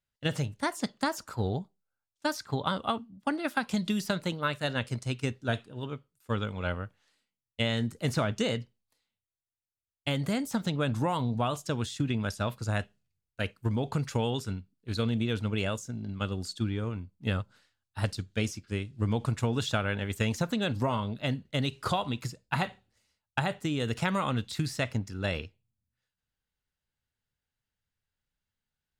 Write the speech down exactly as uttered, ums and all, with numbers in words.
And I think that's a, that's cool. That's cool. I, I wonder if I can do something like that and I can take it like a little bit further and whatever. And and so I did. And then something went wrong whilst I was shooting myself because I had like remote controls and it was only me. There was nobody else in, in my little studio. And, you know, I had to basically remote control the shutter and everything. Something went wrong and, and it caught me because I had I had the uh, the camera on a two second delay.